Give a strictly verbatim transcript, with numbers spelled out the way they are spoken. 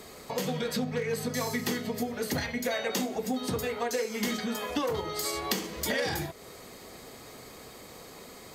Og nu det to blæder, som jeg vil føle for fuld af slam. Jeg gerne er brug og fuld, som ikke var det, jeg useless thugs. Yeah.